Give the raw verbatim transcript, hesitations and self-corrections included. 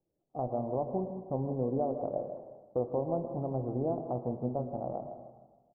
Els anglòfons són minoria al Quebec, però formen una majoria al conjunt del Canadà.